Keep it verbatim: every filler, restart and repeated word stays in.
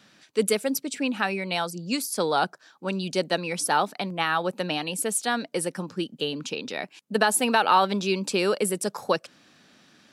The difference between how your nails used to look when you did them yourself and now with the Mani system is a complete game changer. The best thing about Olive and June too is it's a quick